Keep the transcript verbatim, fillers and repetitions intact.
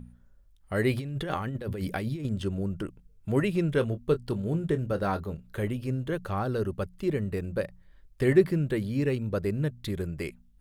அழிகின்ற ஆண்டவை ஐயைஞ்சு மூன்று மொழிகின்ற முப்பத்து மூன்றென்பதாகுங் கழிகின்ற காலறு பத்திரண்டென்ப தெழுகின்ற ஈரைம்பதெண்ணற்றிருந்தே.